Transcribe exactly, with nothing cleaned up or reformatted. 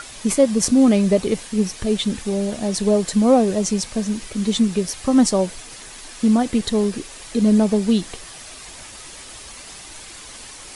He said this morning that if his patient were as well tomorrow as his present condition gives promise of, he might be told in another week.